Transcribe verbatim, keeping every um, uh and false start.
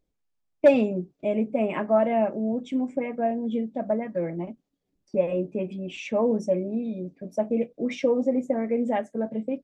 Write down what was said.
Tem, ele tem. Agora, o último foi agora no Dia do Trabalhador, né? Que aí teve shows ali, e todos aquele, os shows eles são organizados pela prefeitura.